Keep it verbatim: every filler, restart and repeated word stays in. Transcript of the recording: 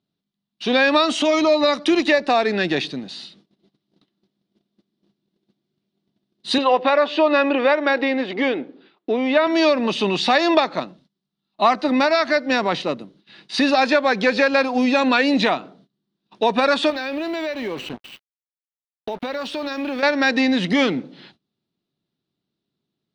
Süleyman Soylu olarak Türkiye tarihine geçtiniz. Siz operasyon emri vermediğiniz gün uyuyamıyor musunuz Sayın Bakan? Artık merak etmeye başladım. Siz acaba geceleri uyuyamayınca operasyon emri mi veriyorsunuz? Operasyon emri vermediğiniz gün